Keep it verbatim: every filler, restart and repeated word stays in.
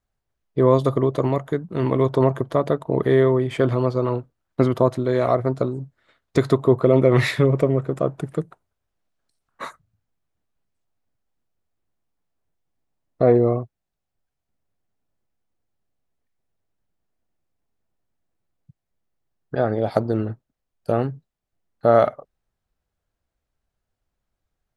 يبقى قصدك الوتر ماركت، الوتر ماركت بتاعتك وايه، ويشيلها مثلا، او الناس بتوعت اللي هي عارف انت التيك توك والكلام ده مش الوتر ماركت بتاع التيك توك. ايوه. يعني لحد ما. تمام. ف